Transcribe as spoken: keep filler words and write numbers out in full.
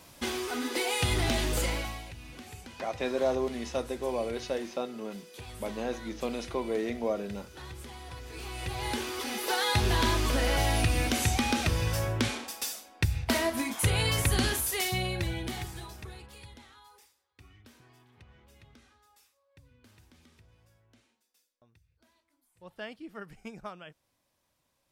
Katedradun izateko babesa izan nuen, baina ez gizonezko gehiengoarena. Well, thank you for being on my